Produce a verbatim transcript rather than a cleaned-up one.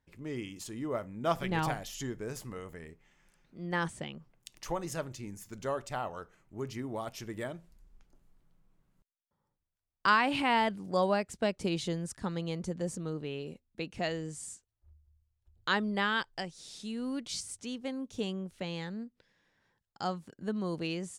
like me, so you have nothing no. attached to this movie. Nothing. twenty seventeen's The Dark Tower. Would you watch it again? I had low expectations coming into this movie because I'm not a huge Stephen King fan of the movies.